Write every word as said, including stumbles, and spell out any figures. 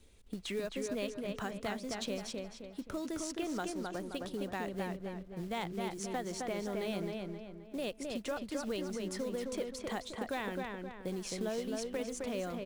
He drew up his neck and puffed out his chest. He pulled his skin muscles by thinking about them, and that made his feathers stand on end. Next, he dropped his wings until their tips touched the ground. Then he slowly spread his tail.